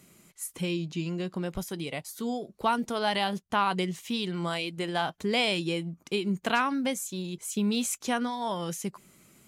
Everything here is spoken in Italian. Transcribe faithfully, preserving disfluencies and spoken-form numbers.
staging, come posso dire, su quanto la realtà del film e della play e, e entrambe si, si mischiano secondo